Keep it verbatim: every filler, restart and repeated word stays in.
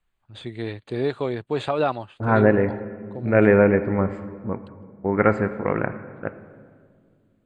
Así que te dejo y después hablamos. Te Ah, digo dale, cómo, cómo me dale, fue. dale, Tomás. Bueno, pues gracias por hablar. Dale.